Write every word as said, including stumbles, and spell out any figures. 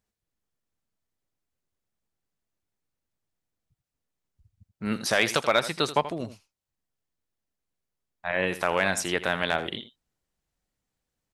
Mm, ¿Se ha visto Parásitos, papu? Ah, está buena, sí, yo también me la vi.